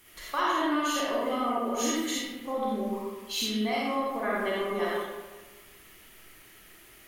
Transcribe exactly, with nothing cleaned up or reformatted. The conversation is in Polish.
Twarze nasze owionął ożywczy podmuch silnego, porannego wiatru.